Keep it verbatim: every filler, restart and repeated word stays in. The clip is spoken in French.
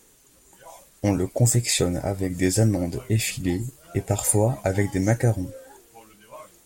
On le confectionne avec des amandes effilées et parfois avec des macarons.